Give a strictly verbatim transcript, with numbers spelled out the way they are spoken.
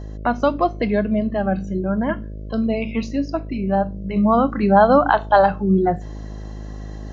Pasó posteriormente a Barcelona, donde ejerció su actividad de modo privado hasta la jubilación.